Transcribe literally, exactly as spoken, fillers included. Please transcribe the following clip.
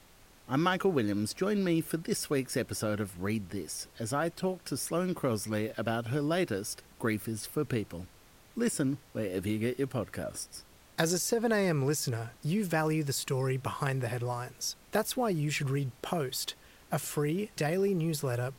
I'm Michael Williams. Join me for this week's episode of Read This as I talk to Sloane Crosley about her latest, Grief is for People. Listen wherever you get your podcasts. As a seven a m listener, you value the story behind the headlines. That's why you should read Post, a free daily newsletter